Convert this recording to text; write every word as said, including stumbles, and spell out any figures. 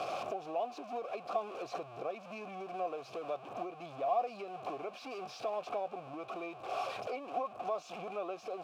Ons land se vooruitgang is gedryf deur joernaliste wat oor die jare heen korrupsie en staatskaping blootgelê het en ook was joernaliste in